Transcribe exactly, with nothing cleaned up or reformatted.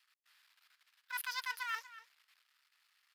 Расскажи, как дела?